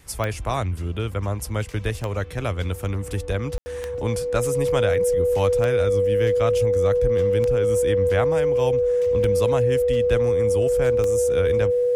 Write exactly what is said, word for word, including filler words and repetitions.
zwei sparen würde, wenn man zum Beispiel Dächer oder Kellerwände vernünftig dämmt. Und das ist nicht mal der einzige Vorteil. Also wie wir gerade schon gesagt haben, im Winter ist es eben wärmer im Raum und im Sommer hilft die Dämmung insofern, dass es äh, in der